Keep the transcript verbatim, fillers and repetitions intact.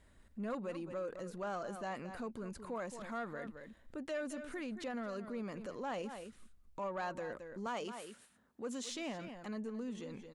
Nobody wrote as well as that in Copeland's chorus at Harvard, but there was a pretty general agreement that life, or rather life, was a sham and a delusion.